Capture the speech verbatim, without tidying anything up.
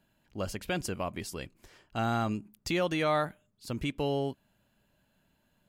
less expensive, obviously. Um, T L D R, some people